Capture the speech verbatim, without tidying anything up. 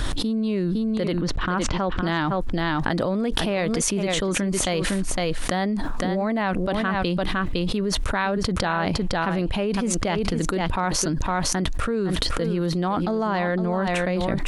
He knew, he knew that it was past, it help, past now, help now, and only cared and only to see the children, see the safe. children safe. Then, then worn out worn but happy, out, but happy, he was proud, he was to, die, to die, having paid having his debt paid to the good parson, parson, and proved and that he was not a liar nor a traitor.